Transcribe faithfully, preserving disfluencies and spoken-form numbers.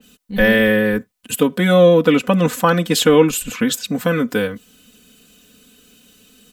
Mm-hmm. Ε, στο οποίο τέλος πάντων φάνηκε σε όλους τους χρήστες, μου φαίνεται